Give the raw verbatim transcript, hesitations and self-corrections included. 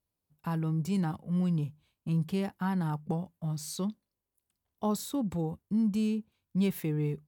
alụmdi na nwunye nke a na-akpọ ọsụ. Ọsụ bụ ndị nyefere